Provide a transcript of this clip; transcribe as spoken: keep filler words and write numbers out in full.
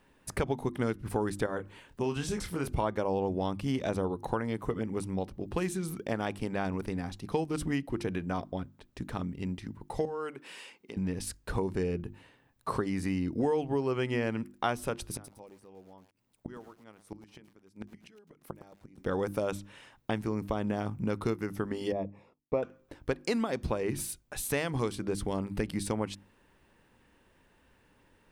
A couple quick notes before we start. The logistics for this pod got a little wonky as our recording equipment was in multiple places, and I came down with a nasty cold this week, which I did not want to come in to record in this COVID crazy world we're living in. As such, the sound quality is a little wonky. We are working on a solution for this in the future, but for now, please bear with us. I'm feeling fine now. No COVID for me yet. But but in my place, Sam hosted this one. Thank you so much.